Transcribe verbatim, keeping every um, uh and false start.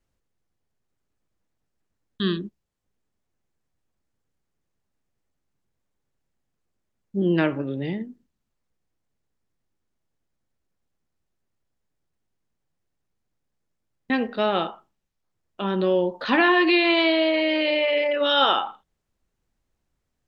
うん。うんなるほどね。なんか、あの、唐揚げは、